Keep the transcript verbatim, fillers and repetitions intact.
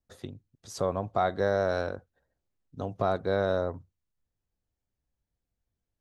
Enfim, o pessoal não paga, não paga